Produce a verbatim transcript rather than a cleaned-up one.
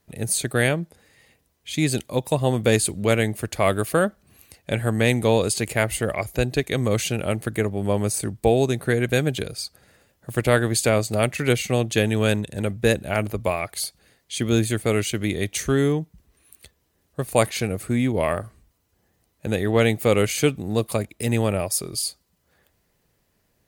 Instagram. She's an Oklahoma-based wedding photographer, and her main goal is to capture authentic emotion and unforgettable moments through bold and creative images. Her photography style is non-traditional, genuine, and a bit out of the box. She believes your photos should be a true reflection of who you are, and that your wedding photos shouldn't look like anyone else's.